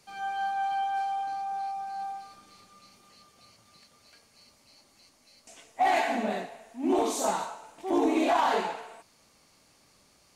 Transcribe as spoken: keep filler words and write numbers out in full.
Έχουμε, Μούσα, που μιλάει.